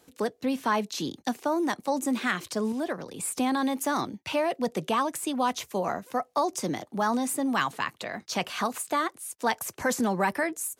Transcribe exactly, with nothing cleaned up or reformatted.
Flip three five G, a phone that folds in half to literally stand on its own. Pair it with the Galaxy Watch four for ultimate wellness and wow factor. Check health stats, flex personal records,